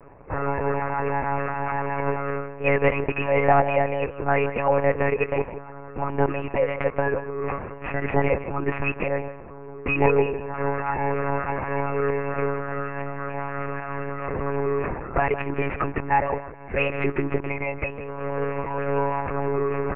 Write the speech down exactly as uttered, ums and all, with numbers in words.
పరిచయం చేసుకుంటున్నారు.